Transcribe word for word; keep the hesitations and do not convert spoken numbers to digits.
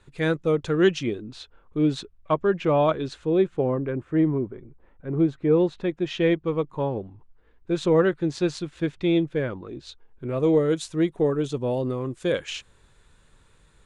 Acanthopterygians, whose upper jaw is fully formed and free-moving, and whose gills take the shape of a comb. This order consists of fifteen families, in other words, three-quarters of all known fish.